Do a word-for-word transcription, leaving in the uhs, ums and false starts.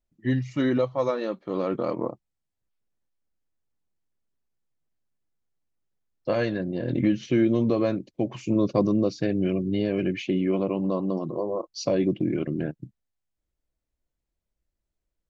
Gül suyuyla falan yapıyorlar galiba. Aynen yani. Gül suyunun da ben kokusunu tadını da sevmiyorum. Niye öyle bir şey yiyorlar onu da anlamadım ama saygı duyuyorum yani.